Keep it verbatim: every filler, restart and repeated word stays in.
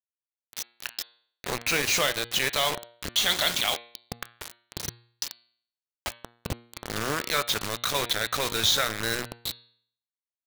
我最帅的绝招香港脚。嗯，要怎么扣才扣得上呢？